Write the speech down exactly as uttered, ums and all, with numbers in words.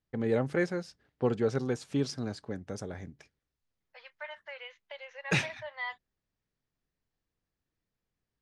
que me dieran fresas por yo hacerles fears en las cuentas a la gente. Oye, pero tú eres, tú eres una persona